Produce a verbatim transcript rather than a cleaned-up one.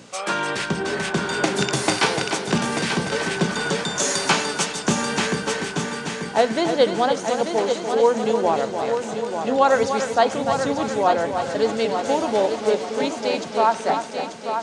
I visited one of Singapore's four Newater plants. Newater is recycled sewage water that is made potable through a three-stage process.